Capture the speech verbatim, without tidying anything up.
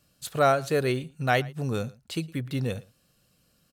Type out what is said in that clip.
फ्रा जेरै नाइट बुङो थिक बिब्दिनो